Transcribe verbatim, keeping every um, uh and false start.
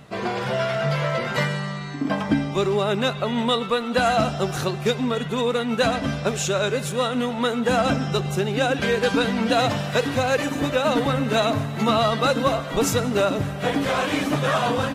بڕوانە ئەم مەڵبەندا ئەم خەڵکە مەردوورەندا ئەم شارە جوان و مەندا دڵتەنیا لێرە بەندا هەر کاری خوداوەندا مامەروە پەسەندە هەر کاری خوداوەندا